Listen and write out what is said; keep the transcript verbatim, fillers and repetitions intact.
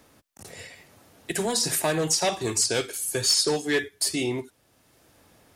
It was the final championship the Soviet team